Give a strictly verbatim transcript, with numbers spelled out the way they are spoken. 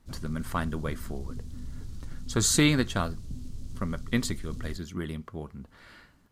to them and find a way forward. So seeing the child from an insecure place is really important.